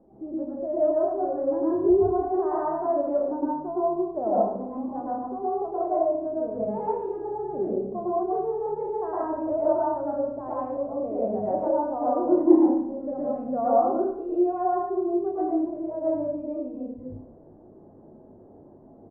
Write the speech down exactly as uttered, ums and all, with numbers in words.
que no seu problema e você vai fazer uma solução. Você vai encontrar uma solução para esse problema. Para que você fazer isso? Como muitos de vocês sabem, eu gosto de detalhes, ou seja, eu gosto de jogos, literalmente jogos, e eu acho muito importante você fazer esse exercício.